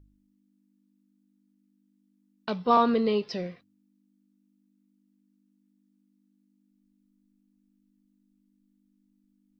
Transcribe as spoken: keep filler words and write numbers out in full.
Abominator.